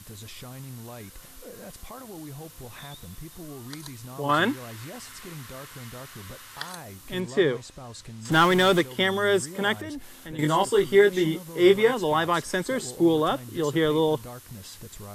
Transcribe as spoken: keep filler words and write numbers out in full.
as a shining light. That's part of what we hope will happen. People will read these novels One. and realize, yes, it's getting darker and darker, but I and two. My spouse can so now we know the camera is connected, and you can also hear the Avia, the Livebox sensor, spool up. You'll hear a little darkness that's